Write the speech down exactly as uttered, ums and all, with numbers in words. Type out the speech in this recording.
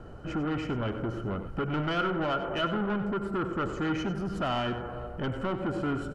situation like this one. But no matter what, everyone puts their frustrations aside and focuses